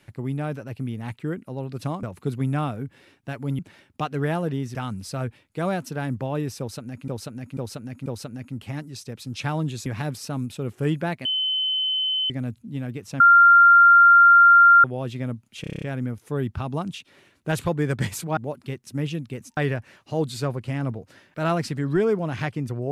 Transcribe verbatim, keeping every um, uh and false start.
We know that they can be inaccurate a lot of the time because we know that when you, but the reality is done. So go out today and buy yourself something that can, something that can, something that can, something that can count your steps and challenge us. You have some sort of feedback, and you're going to, you know, get some. Otherwise, you're going to shout him a free pub lunch. That's probably the best way. What gets measured gets data. Hold yourself accountable. But Alex, if you really want to hack into water.